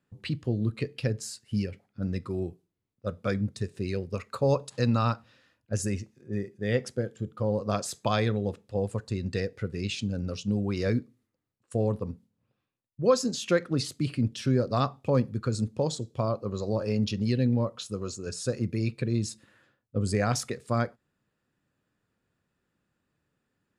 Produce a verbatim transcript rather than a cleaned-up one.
people look at kids here and they go, they're bound to fail. They're caught in that, as they, the, the experts would call it, that spiral of poverty and deprivation, and there's no way out for them. Wasn't strictly speaking true at that point, because in Postle Park there was a lot of engineering works, there was the city bakeries, there was the Ascot factory.